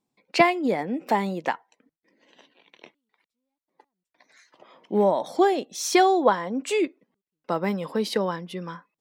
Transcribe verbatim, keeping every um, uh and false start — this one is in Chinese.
詹岩翻译的。我会修玩具，宝贝，你会修玩具吗？